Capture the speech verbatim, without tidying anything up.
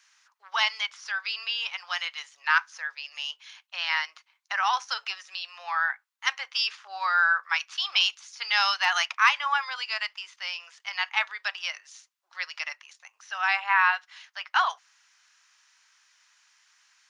when it's serving me and when it is not serving me. And it also gives me more empathy for my teammates to know that, like, I know I'm really good at these things and not everybody is really good at these things. So I have, like, oh,